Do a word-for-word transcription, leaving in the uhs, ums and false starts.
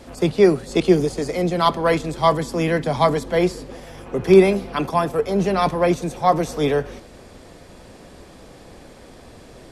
C Q, C Q, this is Engine Operations Harvest Leader to Harvest Base. Repeating, I'm calling for Engine Operations Harvest Leader